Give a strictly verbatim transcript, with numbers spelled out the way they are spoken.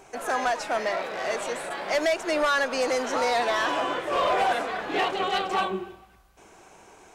So much from it. It's just, it makes me want to be an engineer now.